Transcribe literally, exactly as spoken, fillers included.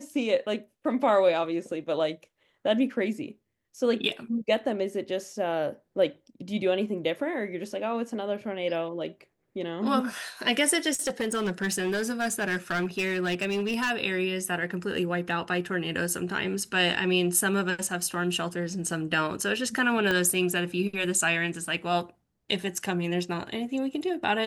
see it like from far away, obviously, but like that'd be crazy. So like yeah. you get them, is it just uh like do you do anything different, or you're just like, oh, it's another tornado, like, you know? Well, I guess it just depends on the person. Those of us that are from here, like, I mean, we have areas that are completely wiped out by tornadoes sometimes, but I mean, some of us have storm shelters and some don't. So it's just kind of one of those things that if you hear the sirens, it's like, well, if it's coming, there's not anything we can do about it.